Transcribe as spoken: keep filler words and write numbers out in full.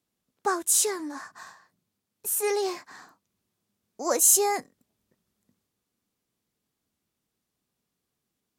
抱歉了，司令，我先……